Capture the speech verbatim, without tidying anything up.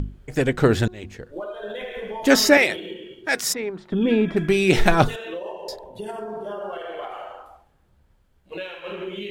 that occurs in nature. Just saying. That seems to me to be how